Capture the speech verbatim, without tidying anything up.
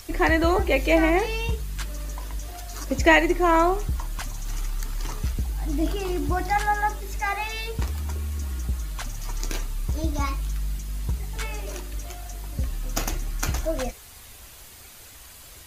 दिखाने दो क्या क्या है। पिचकारी दिखाओ। देखिए बोतल वाला पिचकारी। हो गया।